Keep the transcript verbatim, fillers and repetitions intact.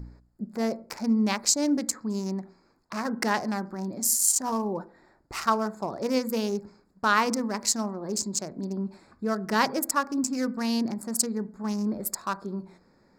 the connection between our gut and our brain is so powerful. It is a bi-directional relationship, meaning your gut is talking to your brain, and sister, your brain is talking